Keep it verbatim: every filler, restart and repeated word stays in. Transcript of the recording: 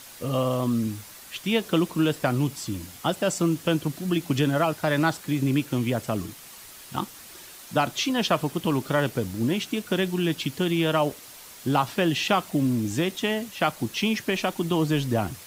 știe că lucrurile astea nu țin. Astea sunt pentru publicul general care n-a scris nimic în viața lui. Da? Dar cine și-a făcut o lucrare pe bune știe că regulile citării erau la fel și acum zece, și acum cincisprezece, și acum douăzeci de ani.